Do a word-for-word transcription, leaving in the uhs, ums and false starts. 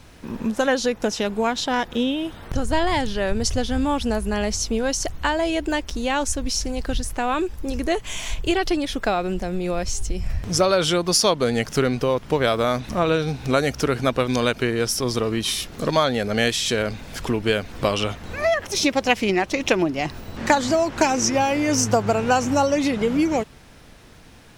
Zależy, kto się ogłasza i... To zależy. Myślę, że można znaleźć miłość, ale jednak ja osobiście nie korzystałam nigdy i raczej nie szukałabym tam miłości. Zależy od osoby. Niektórym to odpowiada, ale dla niektórych na pewno lepiej jest to zrobić normalnie, na mieście, w klubie, barze. No jak ktoś nie potrafi inaczej, czemu nie? Każda okazja jest dobra na znalezienie miłości.